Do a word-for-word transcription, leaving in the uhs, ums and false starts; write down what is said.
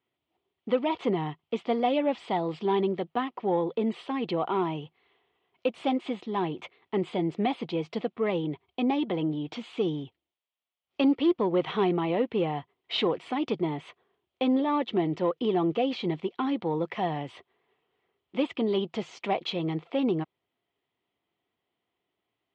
The retina is the layer of cells lining the back wall inside your eye. It senses light and sends messages to the brain, enabling you to see. In people with high myopia, short-sightedness, enlargement or elongation of the eyeball occurs. This can lead to stretching and thinning